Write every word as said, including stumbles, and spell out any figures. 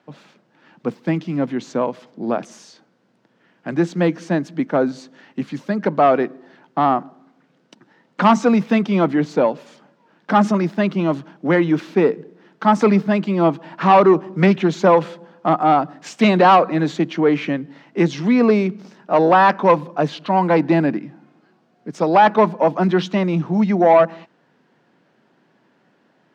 but thinking of yourself less. And this makes sense because if you think about it, uh, constantly thinking of yourself, constantly thinking of where you fit, constantly thinking of how to make yourself uh, uh, stand out in a situation is really a lack of a strong identity. It's a lack of, of understanding who you are.